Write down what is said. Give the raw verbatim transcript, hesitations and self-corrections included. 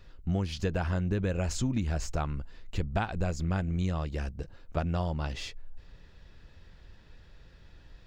مژده دهنده به رسولی هستم که بعد از من می آید و نامش